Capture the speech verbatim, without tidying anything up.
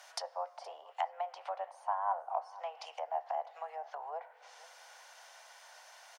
dy fod ti yn mynd i fod yn sâl os wneud ti ddim yfed mwy o ddŵr.